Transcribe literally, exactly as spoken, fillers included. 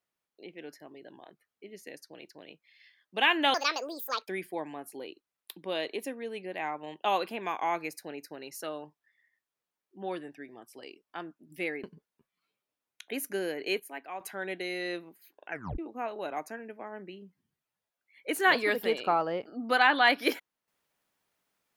if it'll tell me the month. It just says twenty twenty. But I know that I'm at least like three, four months late. But it's a really good album. Oh, it came out August twenty twenty, so more than three months late. I'm very... It's good. It's like alternative... I people call it what? Alternative R and B? It's not That's your what the thing. Kids call it. But I like it.